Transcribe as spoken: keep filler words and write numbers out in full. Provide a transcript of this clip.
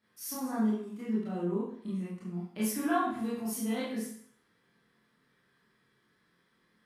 sans indemnité de Paolo. Exactement. Est-ce que là, on pouvait considérer que